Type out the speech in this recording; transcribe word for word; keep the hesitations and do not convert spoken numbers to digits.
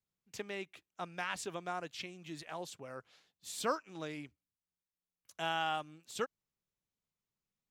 to make a massive amount of changes elsewhere. Certainly, um, certainly.